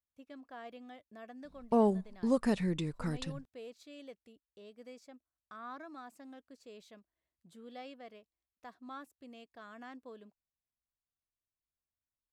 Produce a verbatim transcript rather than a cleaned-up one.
അധികം കാര്യങ്ങൾ Oh, നടന്നുകൊണ്ടിരുന്നതിനാൽ look at her, dear Humayun Carton. പേർഷ്യയിലെത്തി ഏകദേശം ആറു മാസങ്ങൾക്കു ശേഷം ജൂലൈ വരെ തഹ്മാസ്പിനെ കാണാൻ പോലും